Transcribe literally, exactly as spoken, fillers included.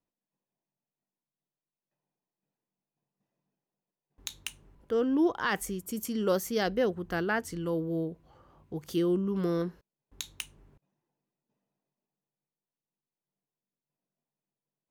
Tolú àti Títí lọ sí Abẹ́òkúta láti lọ wo òkè Olúmọ.